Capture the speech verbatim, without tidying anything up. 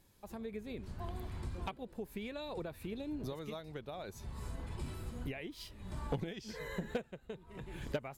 Was haben wir gesehen? Apropos Fehler oder Fehlen. Sollen wir sagen, wer da ist? Ja, ich. Und ich. Der Basti.